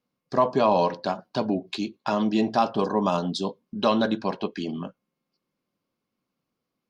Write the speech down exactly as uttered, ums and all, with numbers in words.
Proprio a Orta, Tabucchi ha ambientato il romanzo "Donna di Porto Pim".